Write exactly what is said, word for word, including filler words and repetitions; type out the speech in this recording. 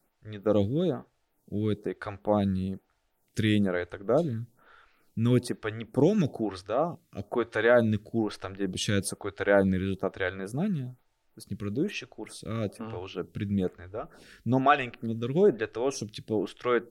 недорогое у этой компании, тренера и так далее. Но типа не промо-курс, да, а какой-то реальный курс, там, где обещается какой-то реальный результат, реальные знания. То есть не продающий курс, а типа mm. уже предметный, да. Но маленький, недорогой для того, чтобы типа устроить